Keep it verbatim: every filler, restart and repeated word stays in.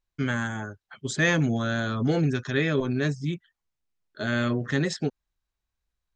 مع حسام ومؤمن زكريا والناس دي. آه وكان اسمه